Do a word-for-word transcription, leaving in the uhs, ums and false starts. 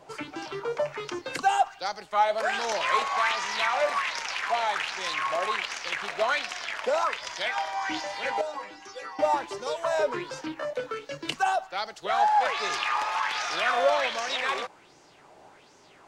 Stop! Stop at five hundred more. eight thousand dollars. Five spins, Marty. Gonna keep going? Go. Okay. Here go. Box, no whammies. Stop! Stop at twelve fifty. You're on a roll, Marty. Now